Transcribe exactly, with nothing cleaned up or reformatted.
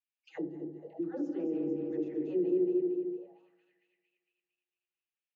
and impersonating Richard.